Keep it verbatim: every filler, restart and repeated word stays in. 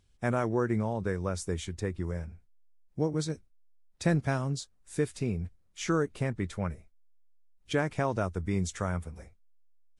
And I wording all day lest they should take you in. What was it? Ten pounds, fifteen, sure it can't be twenty. Jack held out the beans triumphantly.